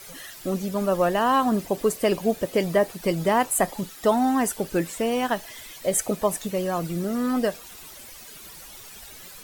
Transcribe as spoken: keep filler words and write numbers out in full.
On dit, bon ben voilà, on nous propose tel groupe à telle date ou telle date, ça coûte tant, est-ce qu'on peut le faire? Est-ce qu'on pense qu'il va y avoir du monde?